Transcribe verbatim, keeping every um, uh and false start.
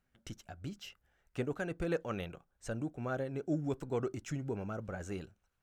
tich abich, kendo kane Pele onindo, sanduku mare ne owuoth godo e chuny boma mar Brazil.